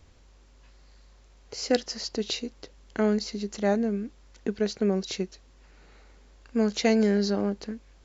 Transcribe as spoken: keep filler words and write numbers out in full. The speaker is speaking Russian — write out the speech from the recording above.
сердце стучит, а он сидит рядом и просто молчит. Молчание золото.